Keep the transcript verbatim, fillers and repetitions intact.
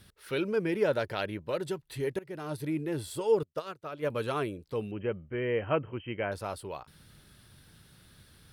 Film میں میری اداکاری پر جب تھیٹر کے ناظرین نے زوردار تالیاں بجائیں تو مجھے بے حد خوشی کا احساس ہوا۔